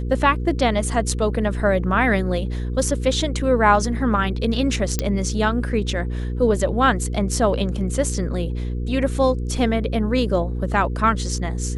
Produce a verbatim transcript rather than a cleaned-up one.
The fact that Dennis had spoken of her admiringly was sufficient to arouse in her mind an interest in this young creature who was at once, and so inconsistently, beautiful, timid, and regal without consciousness.